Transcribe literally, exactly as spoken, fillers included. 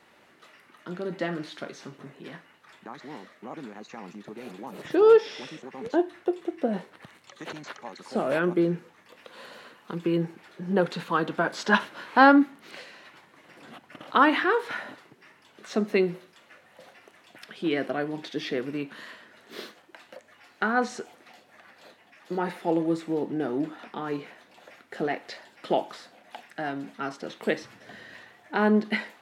I'm going to demonstrate something here. Dice World, Robin has challenged you to a game one. Shush! Uh, bu bu bu. Sorry, I'm being, I'm being notified about stuff. Um, I have something here that I wanted to share with you. As my followers will know, I collect clocks, um, as does Chris. And